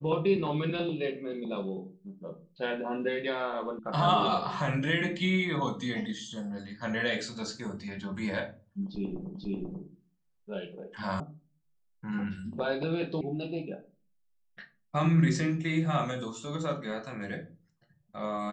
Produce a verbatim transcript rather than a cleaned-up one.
बहुत ही nominal rate में मिला वो, मतलब शायद हंड्रेड या वन का था वो। हाँ, हंड्रेड की होती है डिश जनरली, हंड्रेड या एक सौ दस की होती है जो भी है। जी जी। Right right. हाँ। हम्म। बाय द वे, तुम घूमने गए क्या? हम रिसेंटली, हाँ मैं दोस्तों के साथ गया था मेरे।